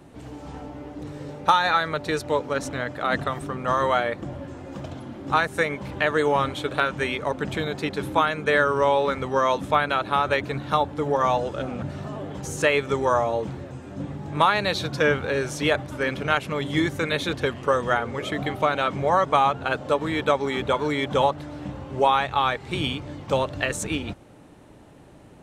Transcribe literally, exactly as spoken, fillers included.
Hi, I'm Mathias Bolt-Lesniak. I come from Norway. I think everyone should have the opportunity to find their role in the world, find out how they can help the world and save the world. My initiative is Y E P, the International Youth Initiative Program, which you can find out more about at w w w dot y i p dot s e.